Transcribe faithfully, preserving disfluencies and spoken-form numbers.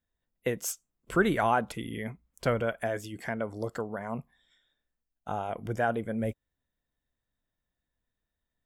it's pretty odd to you, Toda, as you kind of look around uh, without even making